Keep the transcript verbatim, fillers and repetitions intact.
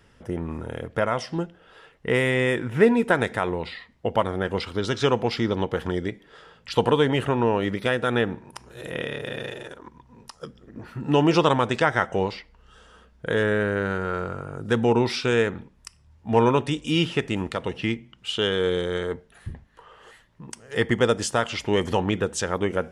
την ε, περάσουμε. Ε, δεν ήταν καλός ο Παναθηναϊκός χθες. Δεν ξέρω πώς είδαν το παιχνίδι. Στο πρώτο ημίχρονο ειδικά ήταν ε, νομίζω δραματικά κακός. Ε, δεν μπορούσε, μόλον ότι είχε την κατοχή σε επίπεδα της τάξης του εβδομήντα τοις εκατό ή κάτι